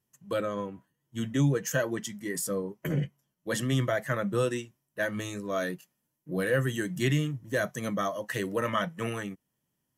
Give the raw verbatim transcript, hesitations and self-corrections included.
but um, you do attract what you get. So what you mean by accountability? That means like whatever you're getting, you gotta think about, okay, what am I doing